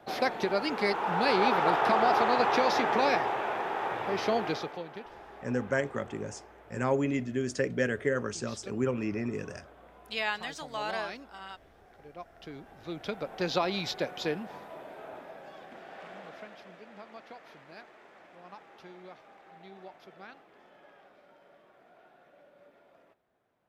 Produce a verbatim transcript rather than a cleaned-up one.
Deflected. I think it may even have come off another Chelsea player. Deschamps disappointed. And they're bankrupting us. And all we need to do is take better care of ourselves, and we don't need any of that. Yeah, and there's a lot of... Uh... Put it up to Vuta, but Desailly steps in. And the Frenchman didn't have much option there. One up to uh, a new Watford man.